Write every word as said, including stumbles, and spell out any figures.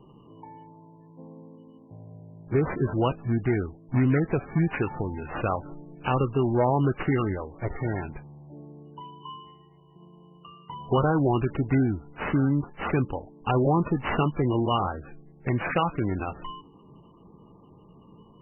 This is what you do. You make a future for yourself out of the raw material at hand. What I wanted to do seemed simple. I wanted something alive and shocking enough